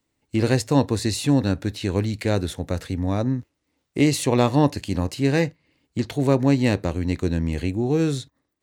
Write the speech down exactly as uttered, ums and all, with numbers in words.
il restait en possession d'un petit reliquat de son patrimoine, et sur la rente qu'il en tirait, il trouva moyen, par une économie rigoureuse,